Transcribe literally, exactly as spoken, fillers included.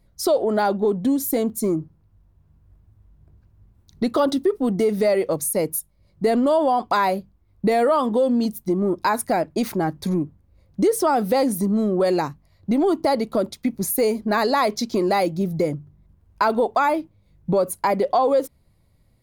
so una go do same thing. The country people dey very upset. Dem no wan kpai. Dem run go meet the moon ask am if na true. This one vex the moon wella. The moon tell the country people say na lie chicken lie give dem. I go kpai but I dey always